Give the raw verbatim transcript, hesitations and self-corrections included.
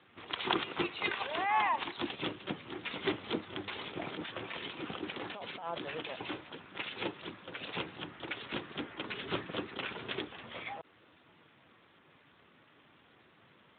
Not bad though, is it?